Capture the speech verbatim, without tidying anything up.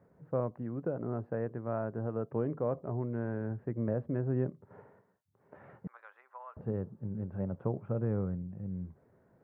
for at blive uddannet, og sagde, at det, var, det havde været drøn godt, og hun øh, fik en masse med sig hjem. Man kan jo se i forhold til en, en træner to, så er det jo en, en,